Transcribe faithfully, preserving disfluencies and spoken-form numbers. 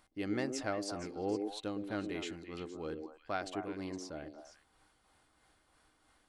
The immense house on the old stone foundations was of wood, plastered only inside.